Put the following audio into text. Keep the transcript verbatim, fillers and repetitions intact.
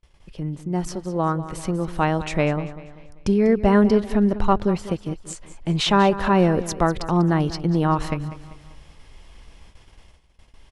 Chickens nestled along the single-file trail. Deer bounded from the poplar thickets, and shy coyotes barked all night in the offing.